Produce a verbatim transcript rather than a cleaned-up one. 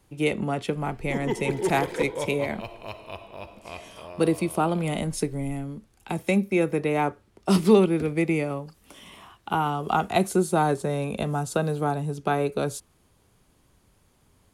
get much of my parenting tactics here. But if you follow me on Instagram, I think the other day I uploaded a video. Um, I'm exercising and my son is riding his bike. Or